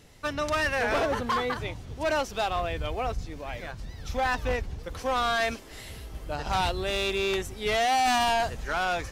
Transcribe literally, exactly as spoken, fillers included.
And the weather! The weather's amazing. What else about L A though? What else do you like? Yeah. Traffic, the crime, the hot ladies, yeah! The drugs.